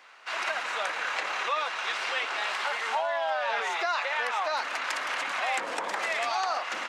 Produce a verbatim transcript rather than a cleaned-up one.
Look, you swing that. They're stuck. They're stuck. Oh.